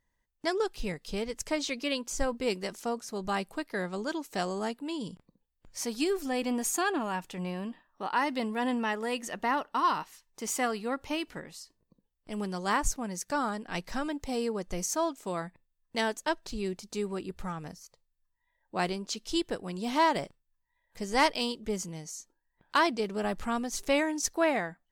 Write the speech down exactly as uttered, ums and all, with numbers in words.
Now look here, kid, it's 'cause you're getting so big that folks will buy quicker of a little fellow like me. So you've laid in the sun all afternoon while I've been running my legs about off to sell your papers. And when the last one is gone, I come and pay you what they sold for. Now it's up to you to do what you promised. Why didn't you keep it when you had it? 'Cause that ain't business. I did what I promised fair and square.